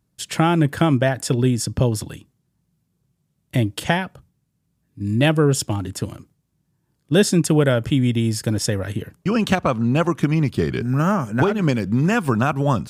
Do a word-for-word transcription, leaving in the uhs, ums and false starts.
was trying to come back to Leeds supposedly, and Cap never responded to him. Listen to what uh, P V D is going to say right here. You and Cap have never communicated. No. Wait a minute. Never. Not once.